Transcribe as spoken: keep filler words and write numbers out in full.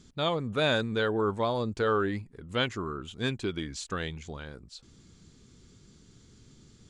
Now and then there were voluntary adventurers into these strange lands.